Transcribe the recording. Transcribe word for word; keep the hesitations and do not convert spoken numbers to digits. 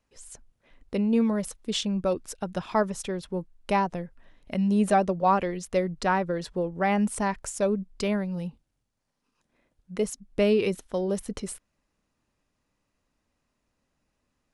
The numerous fishing boats of the harvesters will gather, and these are the waters their divers will ransack so daringly. This bay is felicitous.